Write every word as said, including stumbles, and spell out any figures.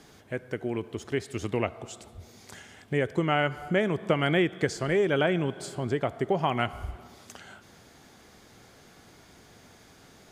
ettekuulutus Kristuse tulekust. Nii et kui me meenutame neid, kes on eele läinud, on see igati kohane.